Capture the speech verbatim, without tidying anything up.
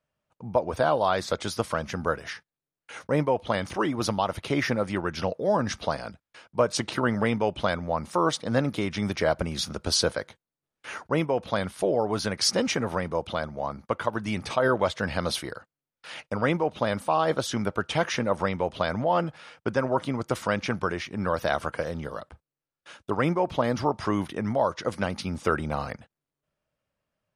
but with allies such as the French and British. Rainbow Plan three was a modification of the original Orange Plan, but securing Rainbow Plan one first and then engaging the Japanese in the Pacific. Rainbow Plan four was an extension of Rainbow Plan one, but covered the entire Western Hemisphere. And Rainbow Plan five assumed the protection of Rainbow Plan one, but then working with the French and British in North Africa and Europe. The Rainbow Plans were approved in March of nineteen thirty-nine.